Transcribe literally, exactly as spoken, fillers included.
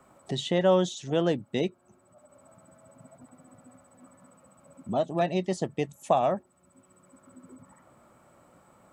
The shadow is really big, but when it is a bit far,